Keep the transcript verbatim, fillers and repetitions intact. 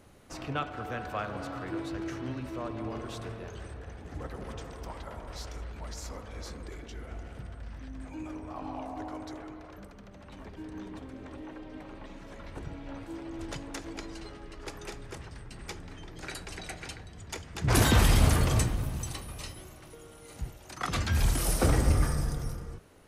This cannot prevent violence, Kratos. I truly thought you understood that. No matter what you thought I understood, my son is in danger. I will not allow harm to come to him.